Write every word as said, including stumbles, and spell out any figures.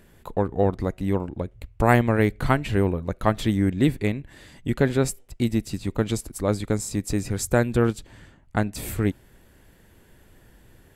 or, or like your like primary country, or like country you live in, you can just edit it. You can just, as you can see, it says here standard and free.